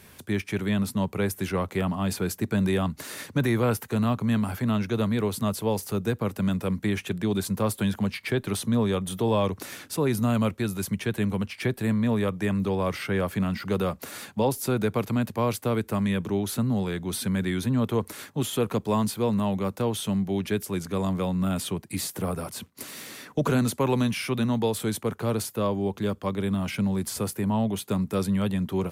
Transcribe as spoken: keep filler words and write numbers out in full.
piešķir vienas no prestižākajām A S V stipendijām. Mediji vēsta, ka nākamajam finanšu gadam ierosināts valsts departamentam piešķir divdesmit astoņi komats četri miljardus dolāru, salīdzinājumā ar piecdesmit četri komats četri miljardiem dolāru šajā finanšu gadā. Valsts departamenta pārstāve Tamija Brūsa noliegusi mediju ziņoto, uzsver, ka plāns vēl nav gatavs un budžets līdz galam vēl nesot izstrādāts. Ukrainas parlaments šodien nobalsojis par kara stāvokļa pagarināšanu līdz sastajam augustam, tā ziņo aģentūra